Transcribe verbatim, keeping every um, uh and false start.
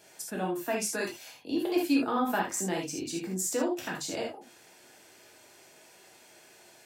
put on Facebook. Even if you are vaccinated, you can still catch it.